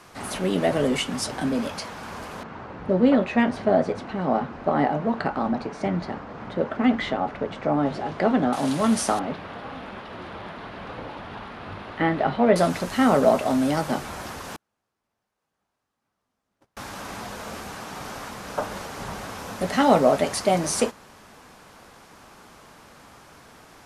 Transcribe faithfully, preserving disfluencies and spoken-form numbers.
three revolutions a minute. The wheel transfers its power via a rocker arm at its centre to a crankshaft which drives a governor on one side and a horizontal power rod on the other. The power rod extends six